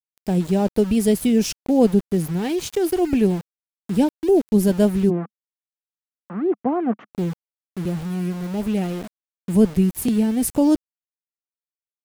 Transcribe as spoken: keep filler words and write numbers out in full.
Та я тобі за цю шкоду, ти знаєш, що зроблю? Як муку задавлю. Ні, паночку, ягня йому мовляє, водиці я не сколотив.